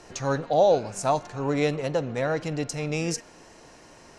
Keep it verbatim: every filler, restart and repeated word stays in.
return all South Korean and American detainees